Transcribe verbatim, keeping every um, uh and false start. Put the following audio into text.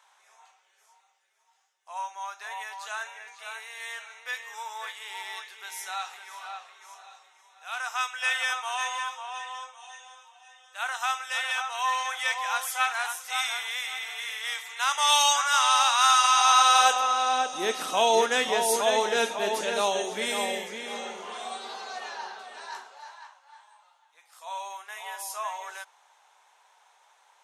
آماده جنگیم بگویید به صهیون در حمله ما در حمله ما یک اثر از دیو نماند یک خانه سالم به تلاوی یک خانه سالم